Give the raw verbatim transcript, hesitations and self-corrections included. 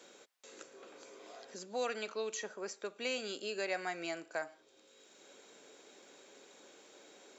сборник лучших выступлений игоря маменко